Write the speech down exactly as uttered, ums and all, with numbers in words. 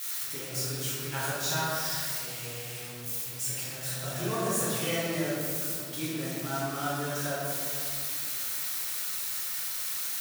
Tem música do tipo Vinahachan, התיאור מסכן גיל מעמד אחד